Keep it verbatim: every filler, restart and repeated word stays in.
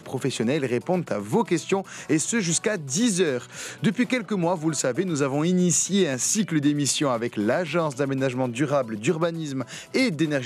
professionnels répondent à vos questions et ce jusqu'à dix heures. Depuis quelques mois, vous le savez, nous avons initié un cycle d'émissions avec l'Agence d'aménagement durable, d'urbanisme et d'énergie